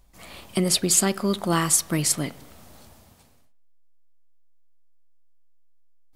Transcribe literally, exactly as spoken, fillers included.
and this recycled glass bracelet.